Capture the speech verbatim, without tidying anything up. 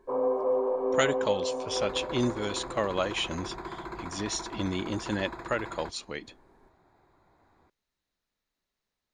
Protocols for such inverse correlations exist in the Internet Protocol Suite.